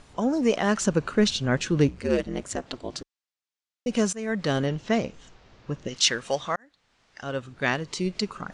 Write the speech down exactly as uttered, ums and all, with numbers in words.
Only the acts of a Christian are truly good and acceptable to God, because they are done in faith, with a cheerful heart, out of gratitude to Christ.